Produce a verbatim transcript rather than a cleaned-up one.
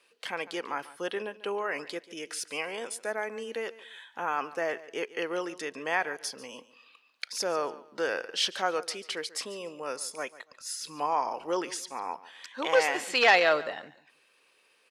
kind of get my foot in the door and get the experience that I needed, um, that it, it really didn't matter to me. So the Chicago teachers team was like small, really small. Who and was the C I O then?